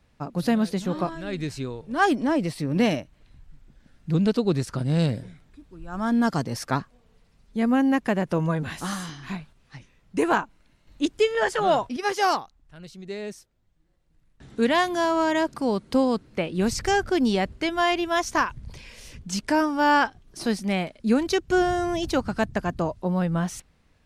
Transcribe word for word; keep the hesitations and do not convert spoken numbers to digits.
ございますでしょうか。ないですよ。ないないですよね。どんなとこですかね。結構山の中ですか。山の中だと思います。はい、はい、では行ってみましょう、うん、行きましょう。楽しみです。浦河原区を通って吉川区にやってまいりました。時間はそうですねよんじゅっぷん以上かかったかと思います。